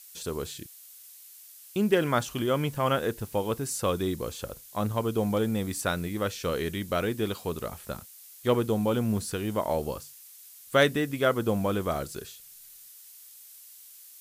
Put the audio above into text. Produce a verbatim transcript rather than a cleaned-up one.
داشته باشید. این دل مشغولی‌ها می‌تواند اتفاقات ساده‌ای باشد. آنها به دنبال نویسندگی و شاعری برای دل خود رفتن، یا به دنبال موسیقی و آواز، و عده دیگر به دنبال ورزش.